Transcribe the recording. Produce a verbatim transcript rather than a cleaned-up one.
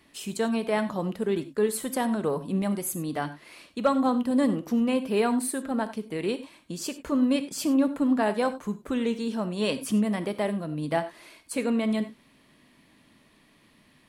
규정에 대한 검토를 이끌 수장으로 임명됐습니다. 이번 검토는 국내 대형 슈퍼마켓들이 이 식품 및 식료품 가격 부풀리기 혐의에 직면한 데 따른 겁니다. 최근 몇 년